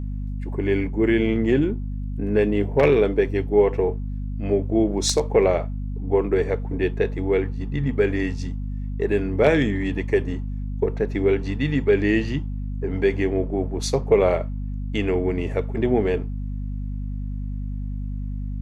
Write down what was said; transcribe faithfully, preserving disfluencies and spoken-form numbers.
cukalel gorel ngel nani holla mbege goto mo goobu sokola gondo e hakkunde tatiwalji ɗiɗi ɓaleji. Eɗen mbawi wiide kadi ko tatiwalji ɗiɗi ɓaleji mbege mo goobu sokola ino woni hakkunde mumen.